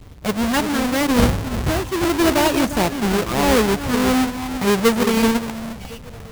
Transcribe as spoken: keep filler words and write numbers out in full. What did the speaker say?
If you haven't already, tell us a little bit about yourself. Who you are, where you're from, are you visiting?